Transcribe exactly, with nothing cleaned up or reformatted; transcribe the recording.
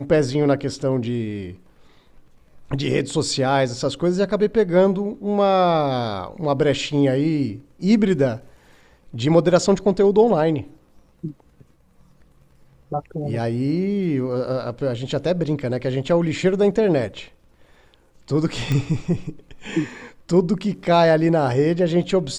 um pezinho na questão de, de redes sociais, essas coisas, e acabei pegando uma, uma brechinha aí híbrida de moderação de conteúdo online. Bacana. E aí a, a, a gente até brinca, né? Que a gente é o lixeiro da internet. Tudo que, tudo que cai ali na rede, a gente observa.